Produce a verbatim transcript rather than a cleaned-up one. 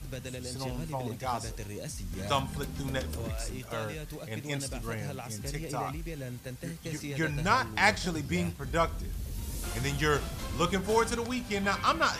بدل الانشغال بالانتخابات الرئاسية. وإيطاليا تؤكد أن بعثتها العسكرية إلى ليبيا لن تنتهك سيادتها. You're not actually being productive. And then you're looking forward to the weekend. Now, I'm not,